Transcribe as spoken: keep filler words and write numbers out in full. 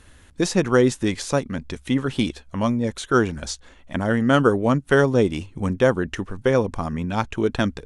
This had raised the excitement to fever heat among the excursionists, and I remember one fair lady who endeavored to prevail upon me not to attempt it.